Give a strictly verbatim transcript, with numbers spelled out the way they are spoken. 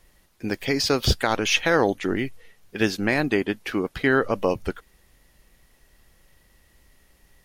In the case of Scottish heraldry, it is mandated to appear above the crown.